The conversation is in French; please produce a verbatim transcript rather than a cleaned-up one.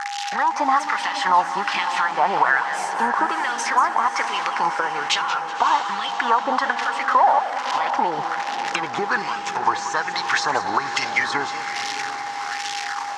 LinkedIn has professionals you can't find anywhere else, including those who aren't actively looking for a new job, but might be open to the perfect role, like me. In a given month, over seventy percent of LinkedIn users